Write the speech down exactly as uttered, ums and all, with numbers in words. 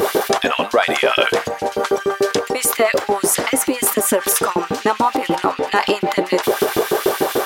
and on radio. Vi ste uz S B S Srpskom na mobilnom, na internetu.